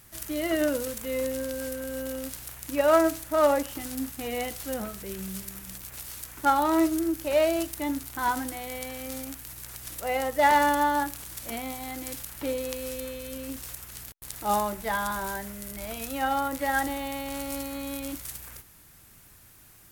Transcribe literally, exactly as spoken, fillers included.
You do, your portion it will be corn cake and hominy without any tea. Oh Johnny, oh Johnny,